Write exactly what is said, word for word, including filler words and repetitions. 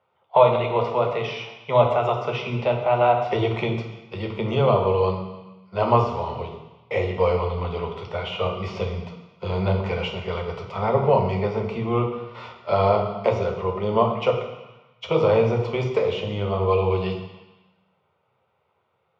hajnalig ott volt és nyolcszázadszor is interpellált. Egyébként, egyébként nyilvánvalóan nem az van, hogy egy baj van a magyar oktatással, miszerint nem keresnek eleget a tanárok. Van még ezen kívül uh, ezer probléma, csak, csak az a helyzet, hogy ez teljesen nyilvánvaló, hogy egy